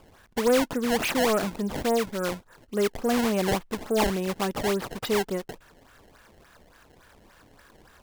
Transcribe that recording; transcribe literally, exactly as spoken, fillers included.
The way to reassure and console her lay plainly enough before me if I chose to take it.